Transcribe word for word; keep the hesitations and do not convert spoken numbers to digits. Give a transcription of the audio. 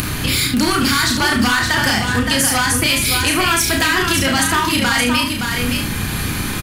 दूरभाष पर वार्ता कर उनके स्वास्थ्य एवं अस्पताल की व्यवस्थाओं के बारे में